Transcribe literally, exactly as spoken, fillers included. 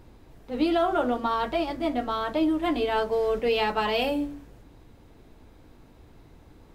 တပီလုံးလုံးလုံးမှာတိတ်အသင့်တမှာတိတ်ထူထက်နေတာကိုတွေ့ရပါတယ်